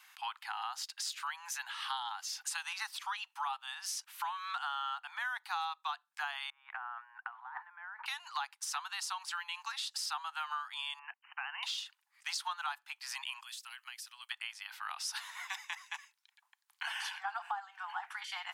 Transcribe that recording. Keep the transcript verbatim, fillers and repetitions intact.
podcast, Strings and Heart. So these are three brothers from uh, America, but they um, are Latin American. Like, some of their songs are in English, some of them are in Spanish. This one that I've picked is in English, though. It makes it a little bit easier for us. I'm not bilingual. I appreciate it.